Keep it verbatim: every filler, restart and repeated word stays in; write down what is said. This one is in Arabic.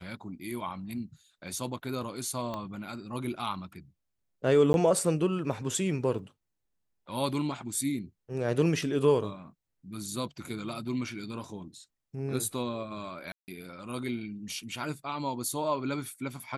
هياكل ايه، وعاملين عصابه كده رئيسها بني آد- راجل اعمى كده. ايوه، اللي هم اصلا دول محبوسين برضو. اه دول محبوسين. يعني دول مش الاداره. آه بالظبط كده، لا دول مش الاداره خالص. يا امم. اسطى، يعني راجل مش مش عارف اعمى، بس هو لافف لافف